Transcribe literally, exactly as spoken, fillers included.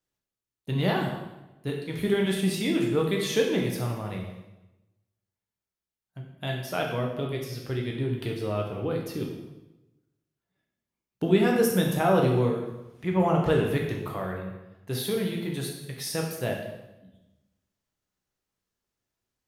Then yeah, the computer industry is huge. Bill Gates should make a ton of money. And and sidebar, Bill Gates is a pretty good dude and gives a lot of it away too. But we have this mentality where people want to play the victim card, and the sooner you can just accept that